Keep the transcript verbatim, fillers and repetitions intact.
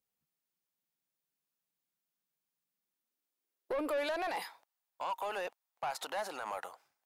Phone কৰিলা নে নাই? অ কৰিলো, পাঁচটোতে আছিল নাম্বাৰটো।